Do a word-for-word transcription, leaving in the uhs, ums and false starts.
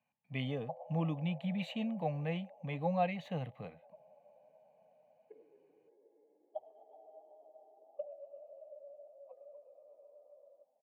बेयो मुलुगनि गिबिसिन गंनै मैगंआरि सोहोरफोर।